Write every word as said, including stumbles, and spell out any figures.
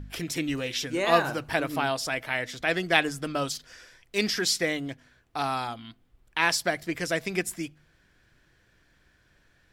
continuation yeah. of the pedophile mm-hmm. psychiatrist. I think that is the most interesting um, aspect, because I think it's the